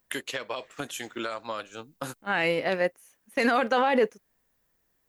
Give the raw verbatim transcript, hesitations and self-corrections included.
Kebap çünkü lahmacun. Ay evet. Seni orada var ya